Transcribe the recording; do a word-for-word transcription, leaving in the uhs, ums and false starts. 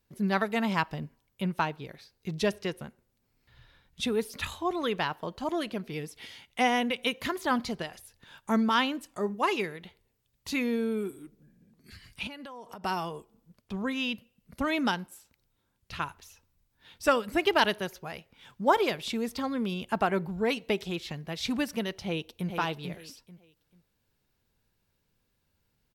It's never going to happen in five years. It just isn't. She was totally baffled, totally confused. And it comes down to this. Our minds are wired to handle about three, three months tops. So think about it this way. What if she was telling me about a great vacation that she was going to take in five years?